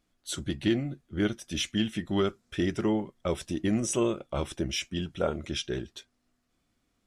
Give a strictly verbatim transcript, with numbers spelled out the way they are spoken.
Zu Beginn wird die Spielfigur Pedro auf die Insel auf dem Spielplan gestellt.